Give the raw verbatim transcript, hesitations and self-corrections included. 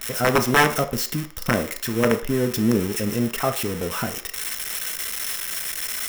I was led up a steep plank to what appeared to me an incalculable height.